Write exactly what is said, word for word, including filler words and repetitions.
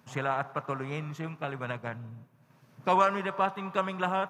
sila at patuloyin sa iyong kaliwanagan. Kawan mo dapatin kaming lahat